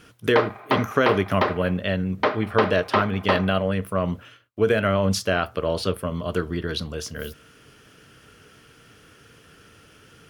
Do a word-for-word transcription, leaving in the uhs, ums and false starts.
they're incredibly comfortable. And, and we've heard that time and again, not only from within our own staff, but also from other readers and listeners.